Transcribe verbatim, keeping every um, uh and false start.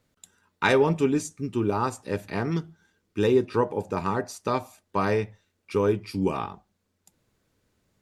I want to listen to Last F M. Play a Drop of the Heart Stuff by Joy Chua.